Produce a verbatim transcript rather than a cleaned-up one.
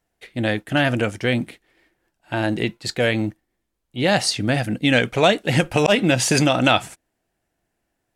you know, can I have another drink? And it just going, yes, you may have, you know, polite, politeness is not enough.